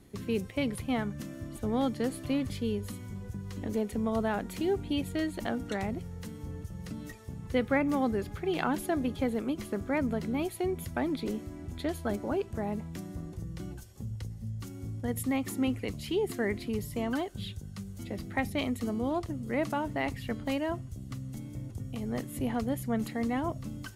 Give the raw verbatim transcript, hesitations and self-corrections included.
We feed pigs ham, so we'll just do cheese. I'm going to mold out two pieces of bread. The bread mold is pretty awesome because it makes the bread look nice and spongy, just like white bread. Let's next make the cheese for a cheese sandwich. Just press it into the mold, rip off the extra Play-Doh, and let's see how this one turned out.